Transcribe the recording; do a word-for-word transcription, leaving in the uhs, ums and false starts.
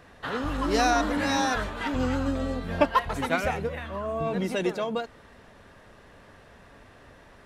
Iya benar. Pasti bisa. bisa. Oh, bisa dicoba.